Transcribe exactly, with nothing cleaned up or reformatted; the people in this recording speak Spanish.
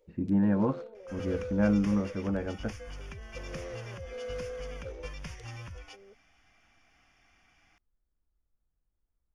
si tiene voz, porque al final uno se pone a cantar.